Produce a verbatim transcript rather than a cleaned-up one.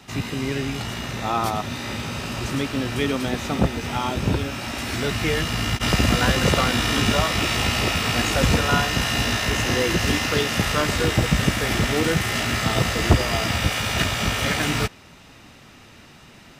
community. Uh, just making this video, man. Something is odd here. Look here. The line is starting to freeze up. That suction line. This is a three-phase compressor, a three-phase motor. Uh, so we are.